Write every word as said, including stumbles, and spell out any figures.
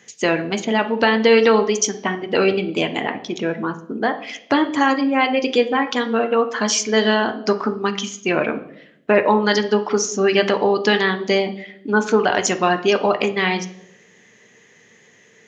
istiyorum. Mesela bu bende öyle olduğu için sende de öyle mi diye merak ediyorum aslında. Ben tarihi yerleri gezerken böyle o taşlara dokunmak istiyorum. Böyle onların dokusu ya da o dönemde nasıldı acaba diye o enerji